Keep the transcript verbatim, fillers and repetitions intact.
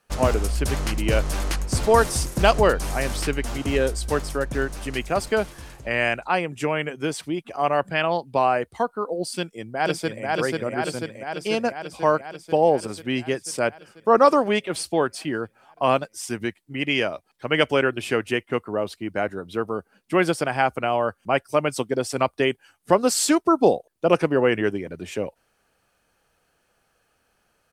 Part of the Civic Media Sports Network. I am Civic Media Sports Director Jimmy Kuska, and I am joined this week on our panel by Parker Olson in Madison, in Madison, Greg Madison, Madison, Madison, in Madison, Park Madison, Falls Madison, as we get set Madison, for another week of sports here on Civic Media. Coming up later in the show, Jake Kokorowski, Badger Observer, joins us in a half an hour. Mike Clemens will get us an update from the Super Bowl. That'll come your way near the end of the show.